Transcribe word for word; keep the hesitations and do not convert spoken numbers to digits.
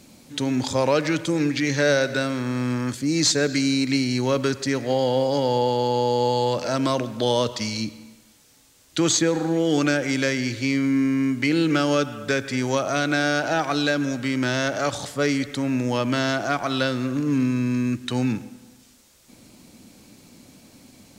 أنتم خرجتم جهادا في سبيلي وابتغاء مرضاتي تسرون إليهم بالمودة وأنا أعلم بما أخفيتم وما أعلنتم